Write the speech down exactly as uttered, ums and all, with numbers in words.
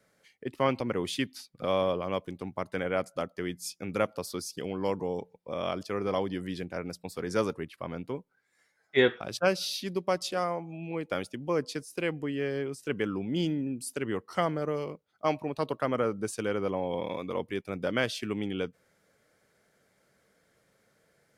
Echipamentul am reușit, uh, l-am luat printr-un parteneriat, dar te uiți în dreapta sus, e un logo uh, al celor de la Audio Vision care ne sponsorizează cu echipamentul. Yep. Așa, și după aceea mă uitam, știi, bă, ce-ți trebuie? Îți trebuie lumini, îți trebuie o cameră. Am împrumutat o cameră D S L R de la o, de la o prietenă de-a mea și luminile